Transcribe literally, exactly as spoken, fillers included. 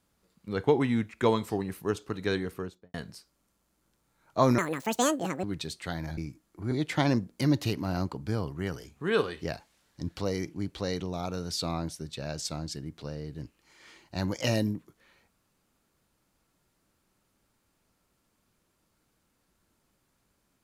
Like, what were you going for when you first put together your first bands? Oh, no. No, no, first band? Yeah. We were just trying to, we were trying to imitate my Uncle Bill, really. Really? Yeah. And play, we played a lot of the songs, the jazz songs that he played. And, and, and,